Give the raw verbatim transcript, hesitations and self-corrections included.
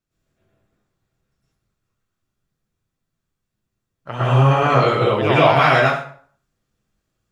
อ่าเออเออโอ้ยหล่อมากเลยนะ